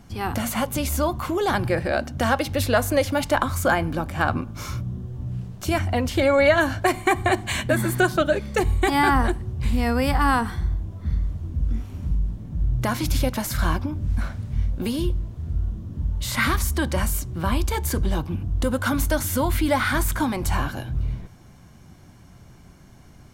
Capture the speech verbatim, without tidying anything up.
Ja. Das hat sich so cool angehört. Da habe ich beschlossen, ich möchte auch so einen Blog haben. Tja, and here we are. Das ist doch verrückt. Ja, here we are. Darf ich dich etwas fragen? Wie schaffst du das, weiter zu bloggen? Du bekommst doch so viele Hasskommentare.